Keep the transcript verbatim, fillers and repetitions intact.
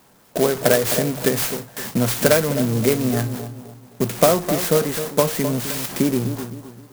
quae praesentes nostrarum ingenia ut paucis oris possimus sciri